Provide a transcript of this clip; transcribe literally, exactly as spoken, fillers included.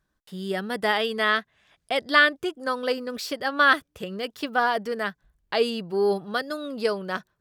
ꯍꯤ ꯑꯃꯗ ꯑꯩꯅ ꯑꯦꯠꯂꯥꯟꯇꯤꯛ ꯅꯣꯡꯂꯩ ꯅꯨꯡꯁꯤꯠ ꯑꯃ ꯊꯦꯡꯅꯈꯤꯕ ꯑꯗꯨꯅ ꯑꯩꯕꯨ ꯃꯅꯨꯡ ꯌꯧꯅ